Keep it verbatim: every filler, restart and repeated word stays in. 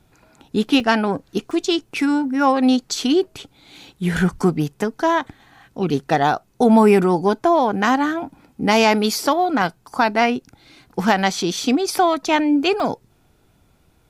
生きがの育児休業について喜びとか売りから思いることをならん悩みそうな課題お話ししみそうちゃんでの